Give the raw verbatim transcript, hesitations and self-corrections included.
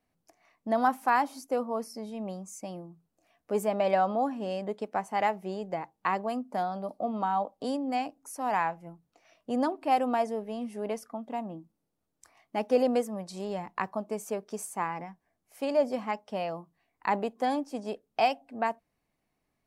Não afastes teu rosto de mim, Senhor, pois é melhor morrer do que passar a vida aguentando um mal inexorável, e não quero mais ouvir injúrias contra mim. Naquele mesmo dia, aconteceu que Sara, filha de Raquel, habitante de Ecbatana,